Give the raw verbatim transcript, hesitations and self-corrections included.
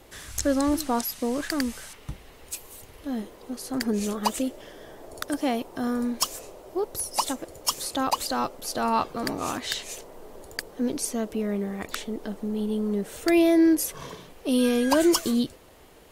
For as long as possible. What's wrong? Oh, well, someone's not happy. Okay, um, whoops, stop it. Stop, stop, stop. Oh my gosh. I meant to set up your interaction of meeting new friends. And go ahead and eat.